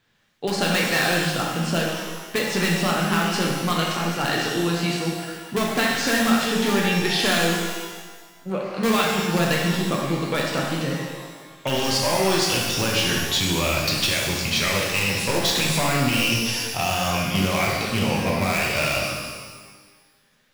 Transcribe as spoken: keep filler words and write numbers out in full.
also make their own stuff, and so bits of insight on how to monetize that is always useful. Rob, thanks so much for joining the show. Remind people where they can keep up with all the great stuff you do. Oh, it's always a pleasure to uh, to chat with you, Charlotte. And folks can find me, um, you know, I, you know, my uh,